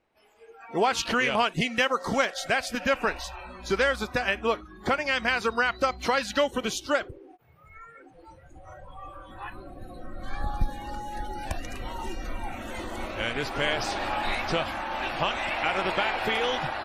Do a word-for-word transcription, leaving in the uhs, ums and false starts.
Watch Kareem yeah. Hunt. He never quits. That's the difference. So there's a th- and look. Cunningham has him wrapped up. Tries to go for the strip. And this pass to Hunt out of the backfield.